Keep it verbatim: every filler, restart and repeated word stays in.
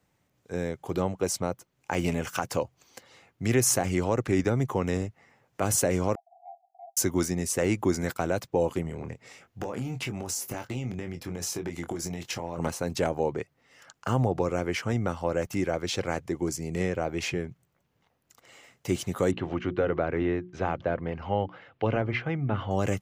کدام قسمت عین الخطا، میره صحیح ها رو پیدا میکنه، بعد صحیح ها سه گزینه صحیح گزینه غلط باقی میمونه. با این که مستقیم نمیتونسته بگه گزینه چهار مثلا جوابه، اما با روش های مهارتی، روش رد گزینه، روش تکنیکایی که وجود داره برای ضرب در منها، با روش های مهارتی